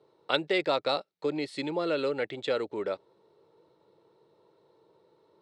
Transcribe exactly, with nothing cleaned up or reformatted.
అంతేకాక కొన్ని సినిమాలలో నటించారు కూడా.